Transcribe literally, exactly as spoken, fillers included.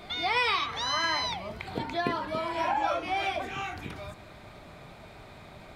Yeah. All right. Good job, Logan. Logan.